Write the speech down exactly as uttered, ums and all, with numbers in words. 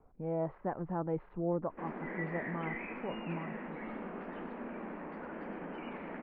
Yes, that was how they swore the officers at my court-martial.